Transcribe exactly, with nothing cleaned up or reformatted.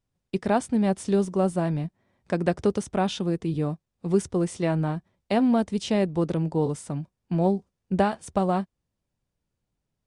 и красными от слез глазами, когда кто-то спрашивает ее, выспалась ли она, Эмма отвечает бодрым голосом, мол, да, спала.